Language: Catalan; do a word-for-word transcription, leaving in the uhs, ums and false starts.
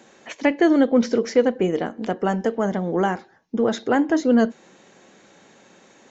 Es tracta d'una construcció de pedra, de planta quadrangular, dues plantes i una torre.